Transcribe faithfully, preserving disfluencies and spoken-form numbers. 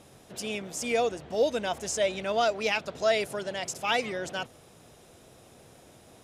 Team C E O that's bold enough to say, you know what, we have to play for the next five years, not